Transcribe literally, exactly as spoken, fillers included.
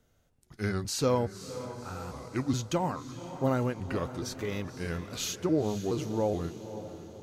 And so uh, it was dark when I went and got this game, and a storm was rolling.